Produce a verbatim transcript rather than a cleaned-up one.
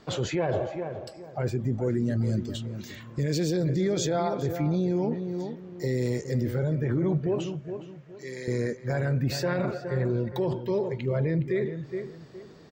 asociar a ese tipo de lineamientos. Y en ese sentido se ha definido eh, en diferentes grupos eh, garantizar el costo equivalente